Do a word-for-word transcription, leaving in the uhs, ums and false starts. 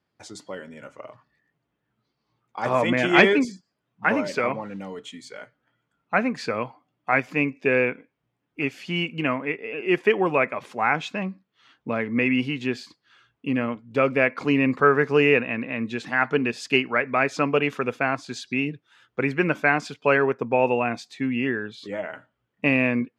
fastest player in the N F L. I oh, think man. he I is. Think, I think so. I want to know what you say. I think so. I think that if he, you know, if it were like a flash thing, like maybe he just, you know, dug that clean in perfectly and, and, and just happened to skate right by somebody for the fastest speed. But he's been the fastest player with the ball the last two years. Yeah. And